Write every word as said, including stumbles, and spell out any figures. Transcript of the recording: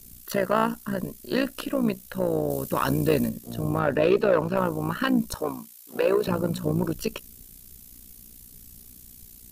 제가 한 일 킬로미터도 안 되는 정말 레이더 영상을 보면 한 점, 매우 작은 점으로 찍